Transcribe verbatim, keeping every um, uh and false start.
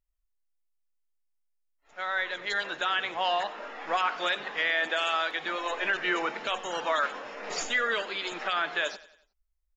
All right, I'm here in the dining hall, Rockland, and uh, I'm going to do a little interview with a couple of our cereal eating contests.